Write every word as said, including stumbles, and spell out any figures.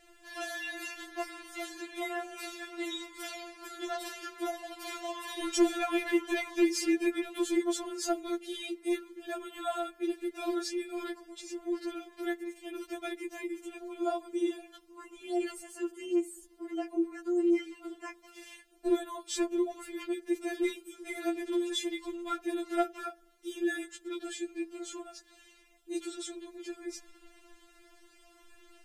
Obviamente veintisiete minutos seguimos avanzando aquí en la mañana. El invitado seguidores con muchísimo gusto la doctora Cristina Lutema, ¿qué tal, Cristina? ¿Cómo le va? Buen día. Buen día, gracias a ustedes por la convocatoria y el contacto. Bueno, se aprobó finalmente esta ley integral de prevención y combate a la trata y la explotación de personas. Estos asuntos muchas veces